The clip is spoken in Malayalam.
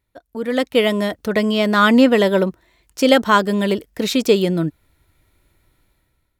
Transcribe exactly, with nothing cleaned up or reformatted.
ഉരുളക്കിഴങ്ങ് തുടങ്ങിയ നാണ്യവിളകളും ചില ഭാഗങ്ങളിൽ കൃഷി ചെയ്യുന്നുണ്ട്